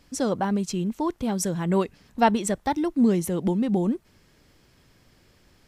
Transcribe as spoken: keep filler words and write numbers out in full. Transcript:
giờ ba mươi chín phút theo giờ Hà Nội và bị dập tắt lúc mười giờ bốn mươi bốn.